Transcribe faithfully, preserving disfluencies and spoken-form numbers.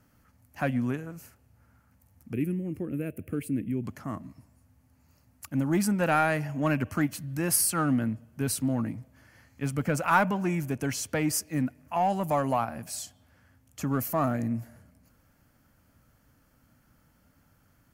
how you live, but even more important than that, the person that you'll become. And the reason that I wanted to preach this sermon this morning is because I believe that there's space in all of our lives to refine